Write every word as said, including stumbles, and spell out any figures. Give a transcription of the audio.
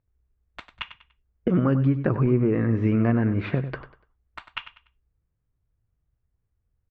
emwe giitaho ibiri nizingana n'ishatu.